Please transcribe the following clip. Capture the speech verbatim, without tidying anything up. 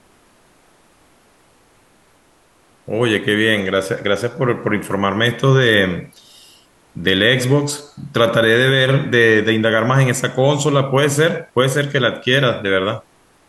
Oye, qué bien, gracias, gracias por, por informarme esto de, del Xbox. Trataré de ver, de, de indagar más en esa consola. Puede ser, puede ser que la adquieras, de verdad.